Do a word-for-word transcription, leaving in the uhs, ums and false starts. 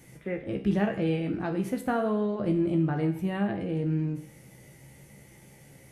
Sí. Eh, Pilar, eh, habéis estado en, en Valencia... Eh,